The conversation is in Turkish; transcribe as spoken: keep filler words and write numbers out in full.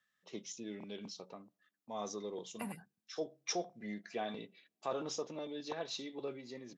tekstil ürünlerini satan mağazalar olsun. Evet. Çok çok büyük, yani paranı satın alabileceği her şeyi bulabileceğiniz